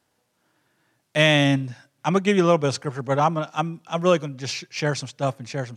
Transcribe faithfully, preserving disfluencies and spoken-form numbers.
And I'm going to give you a little bit of scripture, but I'm gonna, I'm I'm really going to just share some stuff and share some